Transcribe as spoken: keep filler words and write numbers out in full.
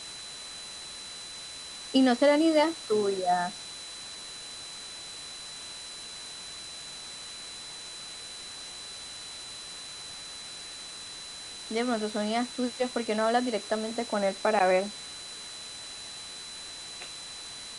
Y no serán ideas tuyas. De pronto son ideas tuyas porque no hablas directamente con él para ver.